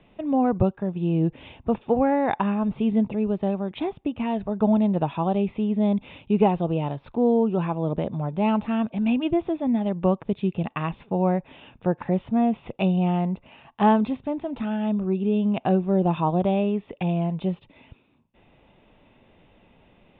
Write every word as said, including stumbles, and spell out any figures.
more book review before um, season three was over, just because we're going into the holiday season. You guys will be out of school. You'll have a little bit more downtime, and maybe this is another book that you can ask for for Christmas and um, just spend some time reading over the holidays and just